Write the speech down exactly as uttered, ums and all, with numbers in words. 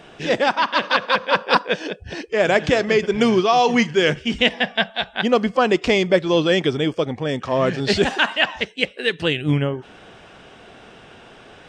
Yeah. Yeah, that cat made the news all week there. Yeah. You know, it'd be fun. They came back to those anchors and they were fucking playing cards and shit. Yeah, they're playing Uno.